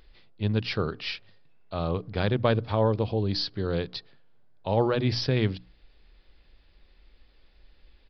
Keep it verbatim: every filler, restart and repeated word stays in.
in the church, uh, guided by the power of the Holy Spirit, already saved,